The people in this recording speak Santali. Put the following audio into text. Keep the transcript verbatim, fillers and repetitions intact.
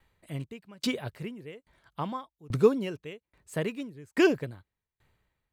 ᱮᱱᱴᱤᱠ ᱢᱟᱹᱪᱤ ᱟᱹᱠᱷᱨᱤᱧ ᱨᱮ ᱟᱢᱟᱜ ᱩᱫᱽᱜᱟᱹᱣ ᱧᱮᱞᱛᱮ ᱥᱟᱹᱨᱤᱜᱮᱧ ᱨᱟᱹᱥᱠᱟᱹ ᱟᱠᱟᱱᱟ ᱾